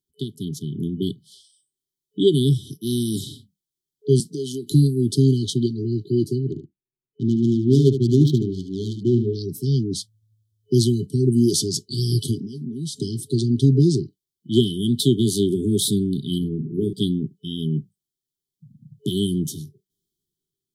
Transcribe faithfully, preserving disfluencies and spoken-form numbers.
take things happening. But, you know, uh, does, does your current routine actually get in the way of creativity? I mean, when you're really producing a lot, you're doing a lot of things, is there a part of you that says, oh, I can't make new stuff because I'm too busy? Yeah, I'm too busy rehearsing and working on band